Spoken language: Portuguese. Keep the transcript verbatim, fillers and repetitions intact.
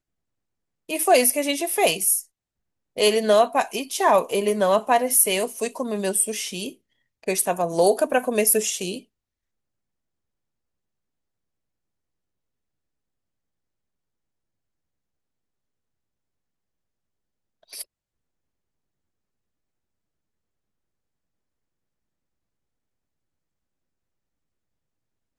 E foi isso que a gente fez. Ele não apa... E tchau, ele não apareceu. Fui comer meu sushi, que eu estava louca pra comer sushi.